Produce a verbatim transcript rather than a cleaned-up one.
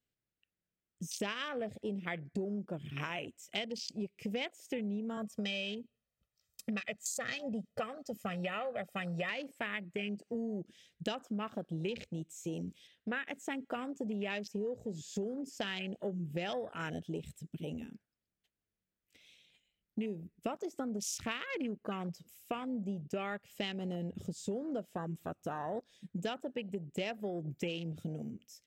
zalig in haar donkerheid. Hè? Dus je kwetst er niemand mee. Maar het zijn die kanten van jou waarvan jij vaak denkt, oeh, dat mag het licht niet zien. Maar het zijn kanten die juist heel gezond zijn om wel aan het licht te brengen. Nu, wat is dan de schaduwkant van die dark feminine gezonde femme fatale? Dat heb ik de devil dame genoemd.